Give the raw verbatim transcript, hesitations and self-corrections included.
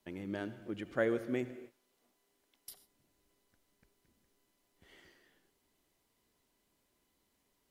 Amen. Would you pray with me?